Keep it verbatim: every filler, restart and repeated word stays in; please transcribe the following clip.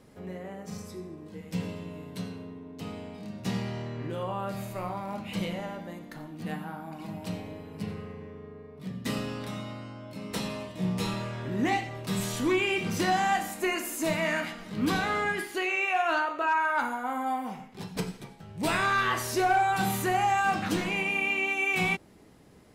today. Lord, from heaven come down. Let sweet justice and mercy abound. Wash yourself clean.